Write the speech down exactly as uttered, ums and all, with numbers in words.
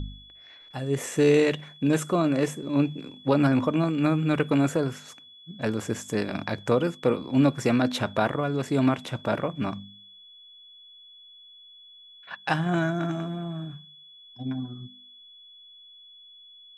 Ha de ser, no es con, es un, bueno, a lo mejor no, no, no reconoce a los, a los este, actores, pero uno que se llama Chaparro, algo así, Omar Chaparro, no. Ah, ah,